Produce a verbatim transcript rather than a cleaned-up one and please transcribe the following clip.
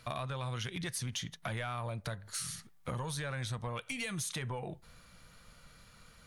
A Adela hovorí, že ide cvičiť a ja len tak rozjarený som povedal, idem s tebou.